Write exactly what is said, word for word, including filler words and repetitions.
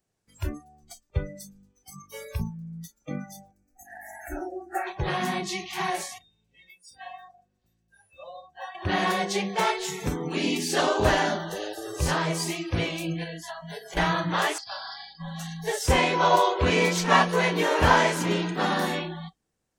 Magic has in its smell, magic that you weave so well. Those icy fingers up and down my spine, the same old witchcraft when your eyes meet mine.